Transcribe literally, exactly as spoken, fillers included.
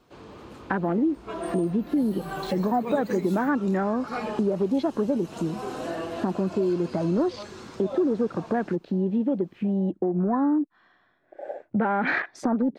Avant lui, les Vikings, ce grand peuple de marins du Nord, y avaient déjà posé les pieds, sans compter les Taïnos et tous les autres peuples qui y vivaient depuis au moins, ben, sans doute